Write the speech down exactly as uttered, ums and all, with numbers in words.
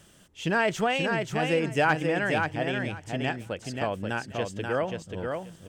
Shania Twain, Shania Twain has a documentary, has a documentary heading to Netflix, to Netflix called, called Not Just a Girl. Just a Girl.